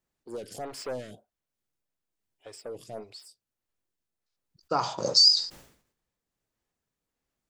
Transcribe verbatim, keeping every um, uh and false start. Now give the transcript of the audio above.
زائد خمسة هيساوي خمس. صح يا اسطى.